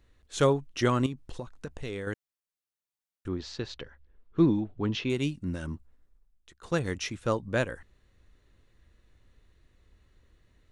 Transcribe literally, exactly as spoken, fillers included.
So Johnny plucked the pears to his sister, who, when she had eaten them, declared she felt better.